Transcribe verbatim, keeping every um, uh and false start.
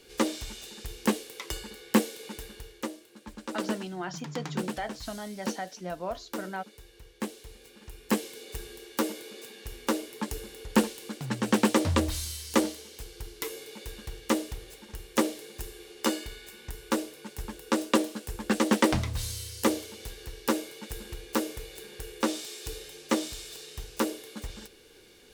Els aminoàcids adjuntats són enllaçats llavors per una altra